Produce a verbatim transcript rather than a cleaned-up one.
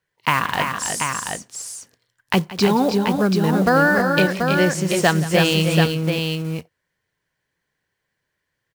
ads. Ads. I don't, I don't remember, remember if this is something, something